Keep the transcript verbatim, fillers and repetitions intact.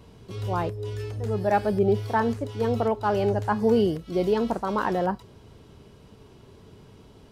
flight. Ada beberapa jenis transit yang perlu kalian ketahui. Jadi yang pertama adalah